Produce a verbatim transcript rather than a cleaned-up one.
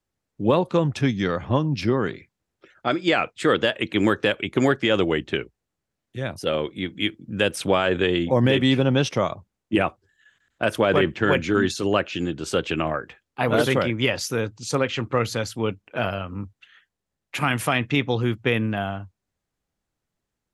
Welcome to your hung jury. I mean, yeah, sure. That it can work that it can work the other way too. Yeah. So you, you that's why they or maybe they, even a mistrial. Yeah. That's why what, they've turned what, jury selection into such an art. I was that's thinking, right. yes, the selection process would um, try and find people who've been uh,